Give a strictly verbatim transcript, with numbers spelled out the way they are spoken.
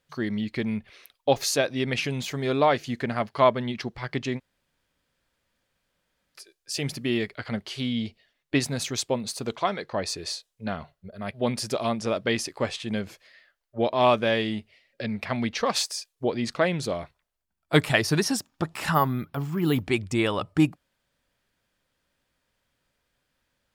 cream. You can offset the emissions from your life. You can have carbon neutral packaging. It seems to be a, a kind of key business response to the climate crisis now. And I wanted to answer that basic question of what are they and can we trust what these claims are? Okay, so this has become a really big deal, a big